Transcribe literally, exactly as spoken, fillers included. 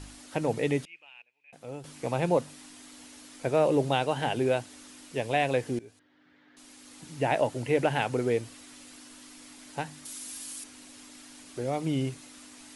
ขนม Energy Bar อะไรพวกเนี้ยเออเก็บมาให้หมดแล้วก็ลงมาก็หาเรืออย่างแรกเลยคือย้ายออกกรุงเทพแล้วหาบริเวณฮะแปลว่ามี